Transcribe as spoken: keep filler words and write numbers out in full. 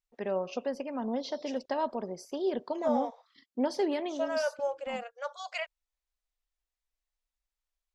pero yo pensé que Manuel ya te lo estaba por decir. ¿Cómo no? No, No se vio yo no ningún lo puedo creer. signo. No puedo creer